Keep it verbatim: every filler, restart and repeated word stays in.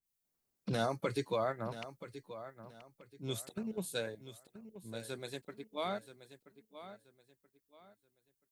Não, particular, não. Não, particular, não. Não, No particular, stand não. não sei, No stand não mas, sei. mas em particular, Mas, mas em particular, mas em particular, mas em particular.